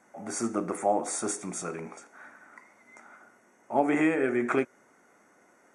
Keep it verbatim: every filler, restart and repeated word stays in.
This is the default system settings. Over here, if you click